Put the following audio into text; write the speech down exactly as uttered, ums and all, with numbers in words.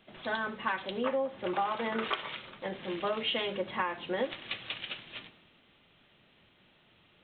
some pack of needles, some bobbins, and some bow shank attachments.